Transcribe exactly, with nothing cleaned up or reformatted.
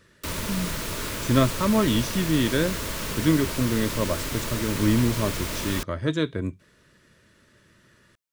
지난 삼월 이십이일에 대중교통 등에서 마스크 착용 의무화 조치가 해제된